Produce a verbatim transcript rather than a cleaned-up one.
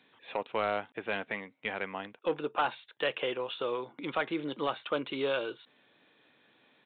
software? Is there anything you had in mind? Over the past decade or so, in fact, even the last twenty years,